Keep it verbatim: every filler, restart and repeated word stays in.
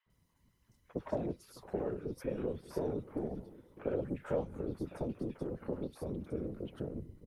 Complex square is made of solid gold, but every cover is attempted to record something in return.